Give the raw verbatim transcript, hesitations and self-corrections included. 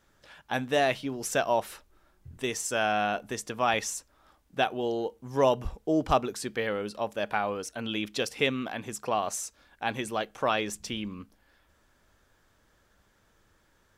And there he will set off this uh, this device that will rob all public superheroes of their powers and leave just him and his class and his like prized team